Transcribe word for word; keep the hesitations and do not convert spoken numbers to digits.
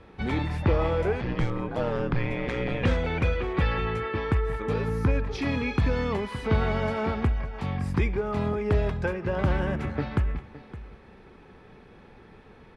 We'll start a new moment. Sve se čini kao san, stigao je taj dan.